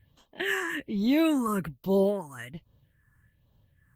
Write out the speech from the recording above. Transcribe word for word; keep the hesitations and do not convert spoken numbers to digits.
You look bored.